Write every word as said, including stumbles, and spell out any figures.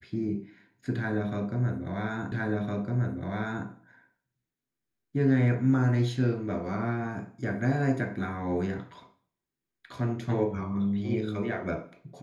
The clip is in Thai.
พี่สุดท้ายแล้วเขาก็เหมือนแบบว่าสุดท้ายแล้วเขาก็เหมือนแบบว่ายังไงอะมาในเชิงแบบว่าอยากได้อะไรจากเราอยากคอนโทรลเราอะพี่เขาอยากแบบคว